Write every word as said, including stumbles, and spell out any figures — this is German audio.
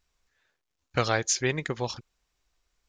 Bereits wenige Wochen